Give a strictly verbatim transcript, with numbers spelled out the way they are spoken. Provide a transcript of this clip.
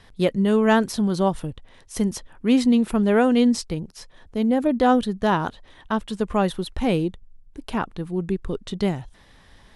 Yet no ransom was offered, since, reasoning from their own instincts, they never doubted that, after the price was paid, the captive would be put to death.